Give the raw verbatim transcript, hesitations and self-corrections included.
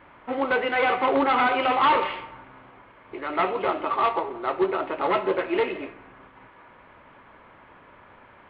هم الذين يرفعونها إلى العرش. إذا لابد أن تخافهم، لابد أن تتودد إليهم.